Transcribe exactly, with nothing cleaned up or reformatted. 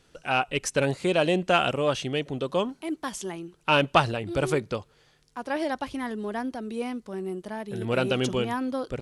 A extranjeralenta arroba gmail punto com. En Passline. Ah, en Passline, mm. perfecto. A través de la página del Morán también pueden entrar y el Morán también pueden.